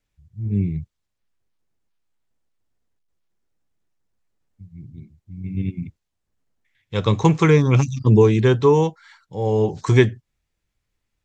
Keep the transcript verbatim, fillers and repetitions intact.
음, 음, 음. 약간 컴플레인을 하거나 뭐 이래도 어 그게